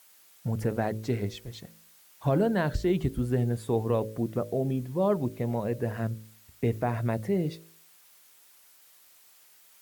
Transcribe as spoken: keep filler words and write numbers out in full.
متوجهش بشه. حالا نقشه‌ای که تو ذهن سهراب بود و امیدوار بود که مائده هم بفهمتش